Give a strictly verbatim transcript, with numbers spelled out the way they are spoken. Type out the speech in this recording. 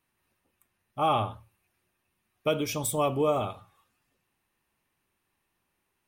Ah! pas de chanson à boire !